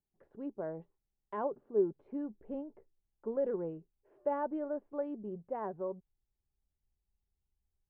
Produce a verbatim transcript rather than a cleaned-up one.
sweepers, out flew two pink, glittery, fabulously bedazzled